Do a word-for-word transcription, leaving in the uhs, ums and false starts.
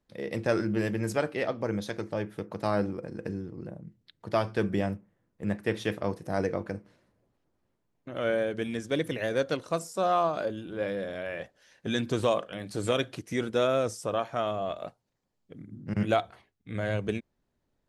إيه، انت بالنسبة لك ايه اكبر المشاكل طيب في القطاع ال... ال... ال- القطاع الطبي يعني، انك تكشف او تتعالج او كده؟ آه، بالنسبة لي في العيادات الخاصة، ال- آه، الانتظار الانتظار الكتير ده الصراحة. مم. لا، ما